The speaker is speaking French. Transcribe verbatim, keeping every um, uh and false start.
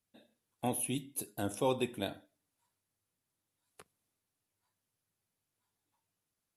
Ensuite un fort déclin.